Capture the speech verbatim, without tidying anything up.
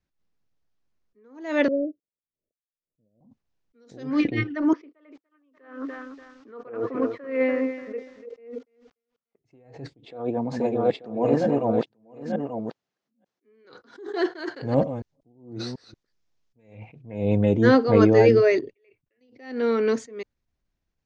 No, la verdad. No soy muy de, de música electrónica, no Oh, conozco pero mucho de, de... si has escuchado, digamos, el Rush Morrison o Rush Morrison o Rush- No. Uy, me, me, me, herí- No, me como dio te digo, el, electrónica no, no se me